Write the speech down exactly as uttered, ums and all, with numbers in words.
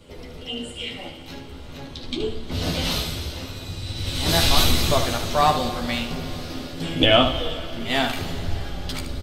And that monkey's fucking a problem for me. Yeah? Yeah.